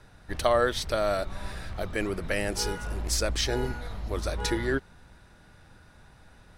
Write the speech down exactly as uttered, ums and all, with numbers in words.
Guitarist, uh, I've been with the band since inception. What is that, two years?